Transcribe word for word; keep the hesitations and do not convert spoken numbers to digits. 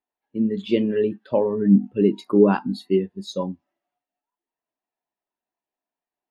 in the generally tolerant political atmosphere of the song.